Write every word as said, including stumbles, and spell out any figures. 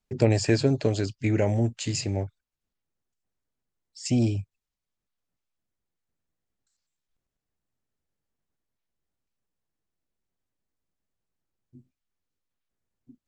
es eso, entonces vibra muchísimo. Sí,